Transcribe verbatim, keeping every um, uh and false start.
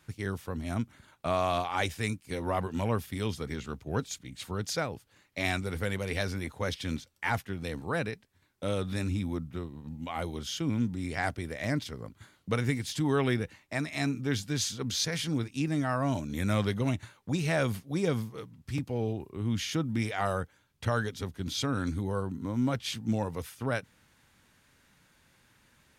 hear from him. Uh, I think uh, Robert Mueller feels that his report speaks for itself, and that if anybody has any questions after they've read it, uh, then he would, uh, I would assume, be happy to answer them. But I think it's too early to, and, and there's this obsession with eating our own. You know, they're going, we have, we have people who should be our targets of concern who are much more of a threat